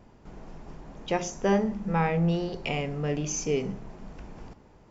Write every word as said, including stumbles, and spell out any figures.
Justen Marnie and Millicent